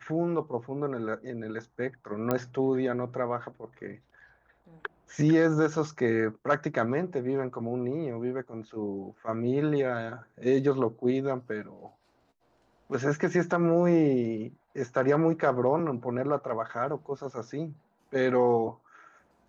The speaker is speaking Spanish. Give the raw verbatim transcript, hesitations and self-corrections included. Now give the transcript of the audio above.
profundo, profundo en el, en el espectro, no estudia, no trabaja porque sí es de esos que prácticamente viven como un niño, vive con su familia, ellos lo cuidan, pero pues es que sí está muy, estaría muy cabrón en ponerlo a trabajar o cosas así, pero